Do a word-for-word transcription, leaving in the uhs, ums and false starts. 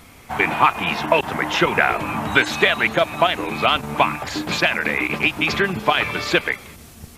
In hockey's ultimate showdown, the Stanley Cup Finals on Fox, Saturday, eight Eastern, five Pacific.